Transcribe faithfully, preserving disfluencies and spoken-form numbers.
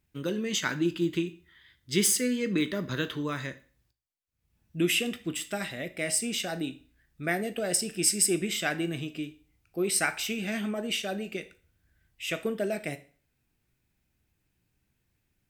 जंगल में शादी की थी जिससे ये बेटा भरत हुआ है। दुष्यंत पूछता है, कैसी शादी? मैंने तो ऐसी किसी से भी शादी नहीं की। कोई साक्षी है हमारी शादी के? शकुंतला कह